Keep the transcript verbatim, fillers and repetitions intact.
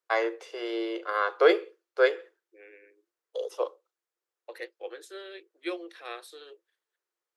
I T 啊，对对，嗯，没错。OK，我们是用它是